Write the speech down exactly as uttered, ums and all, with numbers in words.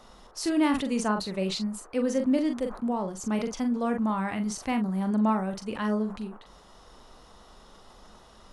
Soon after these observations, it was admitted that Wallace might attend Lord Mar and his family on the morrow to the Isle of Bute.